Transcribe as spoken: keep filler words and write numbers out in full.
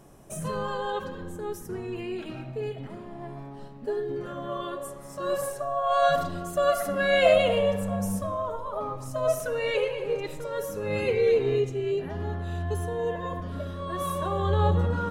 Soft, so sweet the air, the notes so soft, so sweet, so soft, so sweet, so sweet the air, the soul of, the soul of